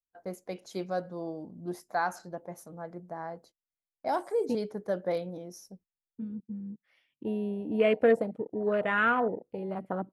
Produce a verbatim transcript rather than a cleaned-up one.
a perspectiva do, dos traços da personalidade. Eu acredito também nisso. Uhum. E, e aí, por exemplo, o oral, ele é aquela